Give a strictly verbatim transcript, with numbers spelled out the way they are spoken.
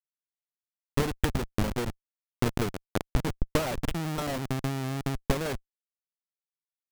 Да, именно, сказать,